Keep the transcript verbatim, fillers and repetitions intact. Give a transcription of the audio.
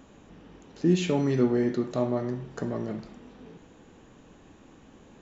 Please Show Me The Way to Taman Kembangan